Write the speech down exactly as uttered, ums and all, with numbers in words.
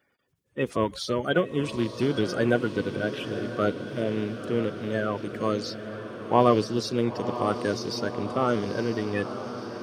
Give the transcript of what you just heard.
Hey folks, so I don't usually do this. I never did it actually, but I'm doing it now because while I was listening to the podcast the second time and editing it,